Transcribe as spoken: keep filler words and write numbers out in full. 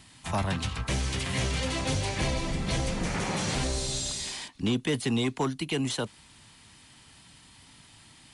farany. Ny pejiny politika no isa